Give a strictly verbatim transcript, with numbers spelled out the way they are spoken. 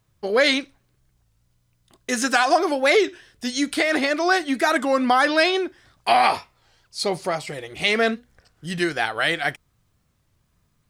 Wait. Is it that long of a wait that you can't handle it? You got to go in my lane? Ah, so frustrating. Heyman, you do that, right? I